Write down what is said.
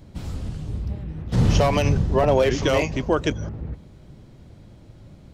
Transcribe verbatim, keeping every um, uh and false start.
Shaman, run away from me. Keep working.